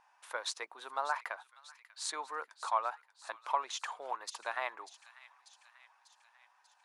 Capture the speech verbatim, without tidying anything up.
First stick was a Malacca, silver at the collar and polished horn as to the handle.